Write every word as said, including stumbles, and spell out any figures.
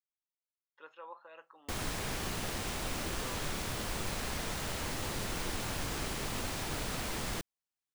Tras trabajar como